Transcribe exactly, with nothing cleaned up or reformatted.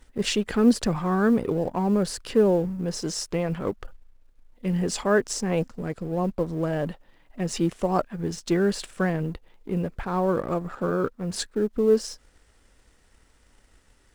If she comes to harm, it will almost kill Missus Stanhope." And his heart sank like a lump of lead as he thought of his dearest friend in the power of her unscrupulous